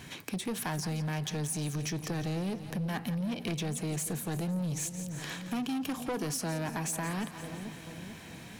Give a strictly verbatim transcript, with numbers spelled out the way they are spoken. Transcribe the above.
که توی فضای مجازی وجود داره به معنی اجازه استفاده نیست، مگه اینکه خود صاحب اثر